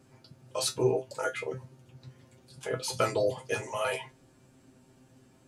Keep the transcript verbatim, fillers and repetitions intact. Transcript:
a spool, actually. I got a spindle in my